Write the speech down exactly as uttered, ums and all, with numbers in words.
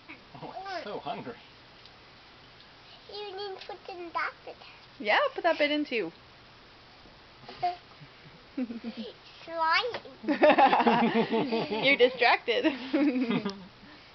Oh, I'm so hungry. You need to put in that bit. Yeah, put that bit in too. Slime. You're distracted.